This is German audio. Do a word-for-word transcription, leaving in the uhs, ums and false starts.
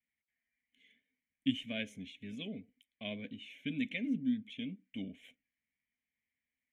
Ich weiß nicht wieso, aber ich finde Gänseblümchen doof.